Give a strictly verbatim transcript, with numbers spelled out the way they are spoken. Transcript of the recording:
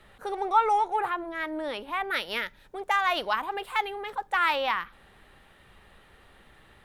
คือมึงก็รู้ว่ากูทำงานเหนื่อยแค่ไหนอ่ะมึงจะอะไรอีกวะถ้าไม่แค่นี้มึงไม่เข้าใจอ่ะ